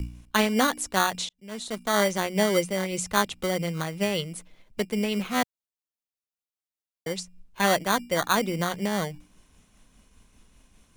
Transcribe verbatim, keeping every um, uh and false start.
I am not Scotch, no, so far as I know is there any Scotch blood in my veins, but the name Hatters, how it got there I do not know.